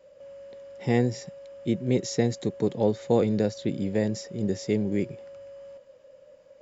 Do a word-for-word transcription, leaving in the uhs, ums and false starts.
hence it made sense to put all four industry events in the same week